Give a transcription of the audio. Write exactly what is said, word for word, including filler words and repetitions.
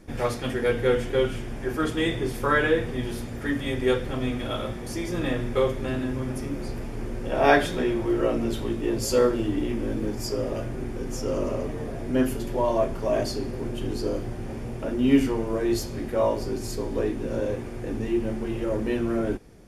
Cross-country head coach. Coach, your first meet is Friday. Can you just preview the upcoming uh, season and both men and women's teams? Yeah, actually, we run this weekend, Saturday evening. It's uh, it's uh, Memphis Twilight Classic, which is a unusual race because it's so late uh, in the evening. We our men run it